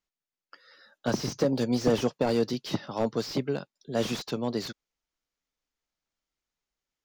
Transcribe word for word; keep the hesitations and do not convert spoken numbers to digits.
Un système de mise à jour périodique rend possible l'ajustement des outils.